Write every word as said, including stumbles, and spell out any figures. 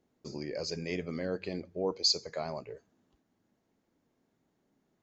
as a Native American or Pacific Islander.